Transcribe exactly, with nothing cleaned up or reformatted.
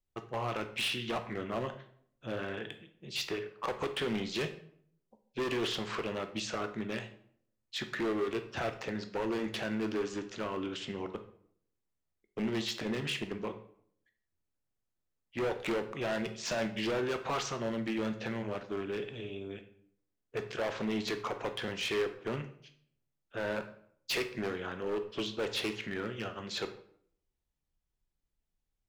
baharat bir şey yapmıyorsun ama e, işte kapatıyorsun iyice, veriyorsun fırına bir saat mi ne, çıkıyor böyle tertemiz, balığın kendi lezzetini alıyorsun orada. Bunu hiç denemiş miydin bak? Yok yok, yani sen güzel yaparsan onun bir yöntemi var böyle, e, etrafını iyice kapatıyorsun, şey yapıyorsun. E, Çekmiyor yani, o tuz da çekmiyor yanlış.